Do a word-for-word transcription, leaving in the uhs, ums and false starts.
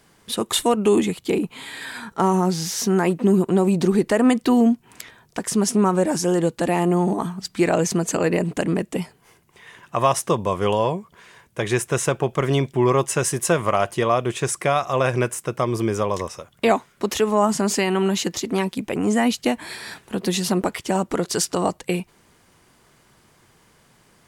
z Oxfordu, že chtějí uh, najít no, nový druhy termitů, tak jsme s nima vyrazili do terénu a sbírali jsme celý den termity. A vás to bavilo, takže jste se po prvním půlroce sice vrátila do Česka, ale hned jste tam zmizela zase. Jo, potřebovala jsem si jenom našetřit nějaký peníze ještě, protože jsem pak chtěla procestovat i